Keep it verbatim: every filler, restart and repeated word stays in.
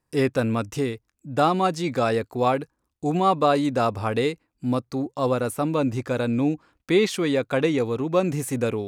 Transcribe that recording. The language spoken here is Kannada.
ಏತನ್ಮಧ್ಯೆ, ದಾಮಾಜಿ ಗಾಯಕ್ವಾಡ್, ಉಮಾಬಾಯಿ ದಾಭಾಡೆ ಮತ್ತು ಅವರ ಸಂಬಂಧಿಕರನ್ನು ಪೇಶ್ವೆಯ ಕಡೆಯವರು ಬಂಧಿಸಿದರು.